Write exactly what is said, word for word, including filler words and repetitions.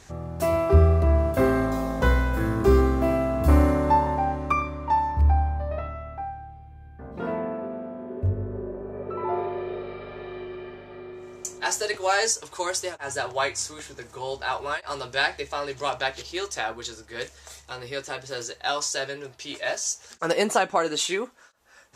Aesthetic wise, of course, it has that white swoosh with the gold outline. On the back, they finally brought back the heel tab, which is good. On the heel tab, it says L seven P S. On the inside part of the shoe,